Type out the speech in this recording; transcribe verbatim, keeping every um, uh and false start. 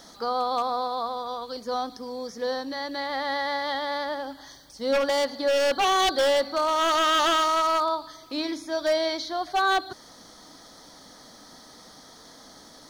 Encore, ils ont tous le même air. Sur les vieux bancs des ports, ils se réchauffent un peu.